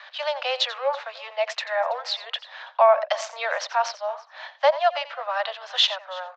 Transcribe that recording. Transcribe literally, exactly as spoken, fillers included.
He'll engage a room for you next to your own suite, or as near as possible. Then you'll be provided with a chaperone.